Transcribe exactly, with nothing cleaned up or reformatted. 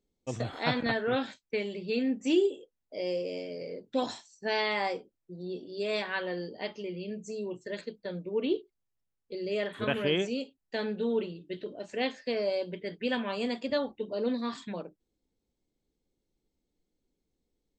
أنا رحت الهندي، آه، تحفة. ي- يا على الأكل الهندي والفراخ التندوري اللي هي فراخ الحمرا ايه؟ دي. تندوري بتبقى فراخ آه، بتتبيلة معينة كده، وبتبقى لونها أحمر.